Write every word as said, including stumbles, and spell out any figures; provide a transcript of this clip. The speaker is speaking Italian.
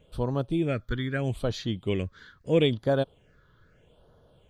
formativa aprirà un fascicolo. Ora il cara